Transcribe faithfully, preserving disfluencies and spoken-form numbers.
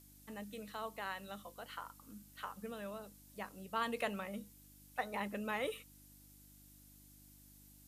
อันนั้นกินข้าวกันแล้วเขาก็ถามถามขึ้นมาเลยว่าอยากมีบ้านด้วยกันไหมแต่งงานกันไหม